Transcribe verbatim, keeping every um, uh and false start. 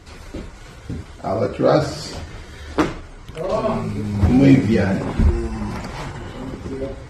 Albatross. Muy bien.